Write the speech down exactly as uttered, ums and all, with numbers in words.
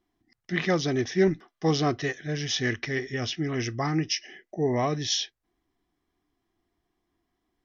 Prikazan je film poznate režiserke Jasmile Žbanić Quo Vadis?